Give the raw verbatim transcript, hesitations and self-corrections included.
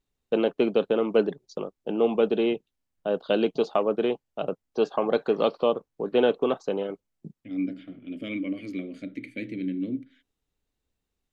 انك تقدر تنام بدري. مثلا النوم بدري هتخليك تصحى بدري، هتصحى مركز اكتر، والدنيا هتكون احسن يعني. عندك حق، انا فعلا بلاحظ لو اخدت كفايتي من النوم